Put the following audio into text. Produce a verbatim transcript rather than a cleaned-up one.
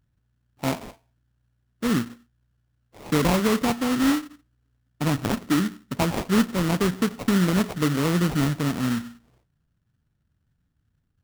Uh, hey, should I wake up right now? I don't have to. If I sleep for another fifteen minutes, the world is not going to end.